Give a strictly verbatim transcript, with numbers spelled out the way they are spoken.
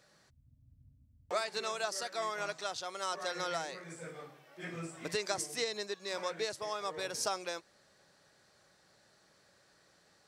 Right now, with that second round of the clash, I'm not telling no lie. I think I'm staying in the name, but based on how I play the song, them.